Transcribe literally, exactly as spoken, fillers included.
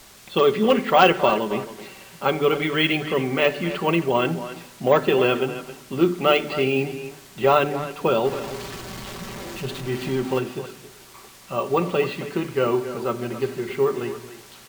So if you want to try to follow me, I'm going to be reading from Matthew twenty-one, Mark eleven, Luke nineteen, John twelve, just to be a few places. Uh, one place you could go, because I'm going to get there shortly,